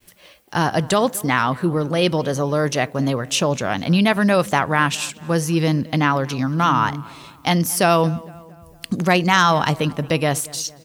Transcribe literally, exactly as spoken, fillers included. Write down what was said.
uh, adults now who were labeled as allergic when they were children. And you never know if that rash was even an allergy or not. And so right now, I think the biggest